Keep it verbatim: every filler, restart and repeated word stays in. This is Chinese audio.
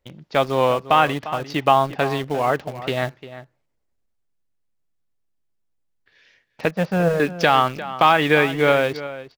叫做《巴黎淘气帮》，它是一部儿童片。它就是讲巴黎的一个